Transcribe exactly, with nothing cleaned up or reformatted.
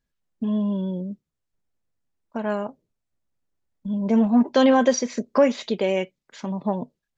うん。だから、うん、でも本当に私すっごい好きで、その本。